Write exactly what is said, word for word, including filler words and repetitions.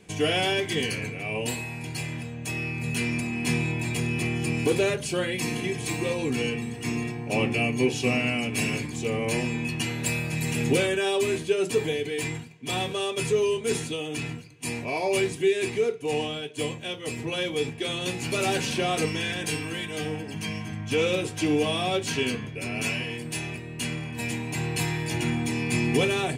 dragging on, but that train keeps rolling on down to San Antone. When I was just a baby, my mama told me, son, always be a good boy, don't ever play with guns. But I shot a man in Reno just to watch him die. When I